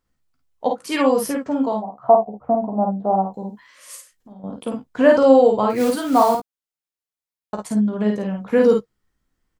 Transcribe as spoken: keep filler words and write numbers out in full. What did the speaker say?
억지로 슬픈 거 막 하고 그런 것만 좋아하고 어 좀 그래도 막 요즘 나온 같은 노래들은 그래도